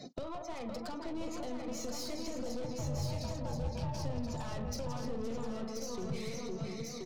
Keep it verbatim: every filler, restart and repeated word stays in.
Over time, the company's emphasis shifted away from captains and toward the middle industry.